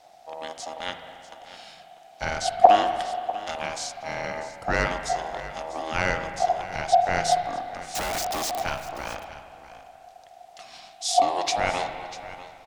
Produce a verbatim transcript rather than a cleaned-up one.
as proof as their gravity and reality as possible, the fastest path. So we'll try to